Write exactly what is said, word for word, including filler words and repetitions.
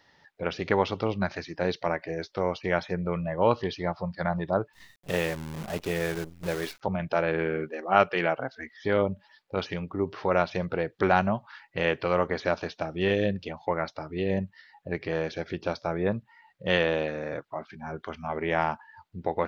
Pero sí que vosotros necesitáis, para que esto siga siendo un negocio y siga funcionando y tal, eh, hay que, debéis fomentar el debate y la reflexión. Entonces, si un club fuera siempre plano, eh, todo lo que se hace está bien, quien juega está bien, el que se ficha está bien, eh, pues al final pues no habría un poco